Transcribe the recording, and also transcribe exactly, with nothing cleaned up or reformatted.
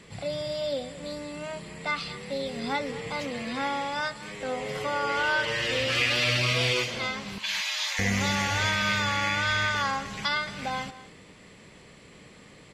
ري من تحتها الأنهار خالدين